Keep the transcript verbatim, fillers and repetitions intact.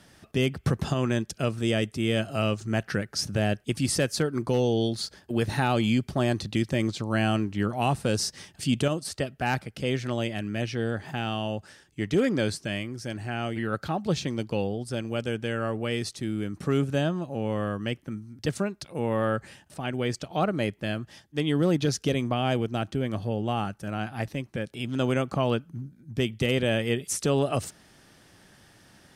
big proponent of the idea of metrics, that if you set certain goals with how you plan to do things around your office, if you don't step back occasionally and measure how you're doing those things and how you're accomplishing the goals and whether there are ways to improve them or make them different or find ways to automate them, then you're really just getting by with not doing a whole lot. And I, I think that even though we don't call it big data, it's still a